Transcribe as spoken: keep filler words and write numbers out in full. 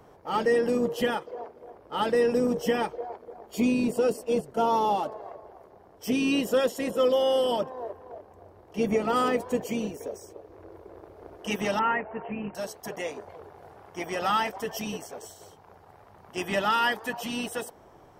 Hallelujah. Hallelujah. Jesus is God. Jesus is the Lord. Give your life to Jesus. Give your life to Jesus today. Give your life to Jesus. Give your life to Jesus.